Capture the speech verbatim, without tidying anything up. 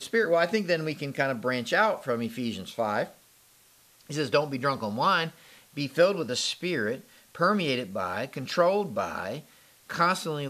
Spirit. Well, I think then we can kind of branch out from Ephesians five. He says, don't be drunk on wine. Be filled with the Spirit, permeated by, controlled by, constantly